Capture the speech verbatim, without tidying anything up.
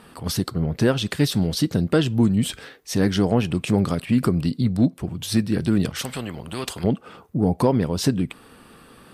Conseil complémentaire, j'ai créé sur mon site une page bonus. C'est là que je range des documents gratuits comme des e-books pour vous aider à devenir champion du monde de votre monde ou encore mes recettes de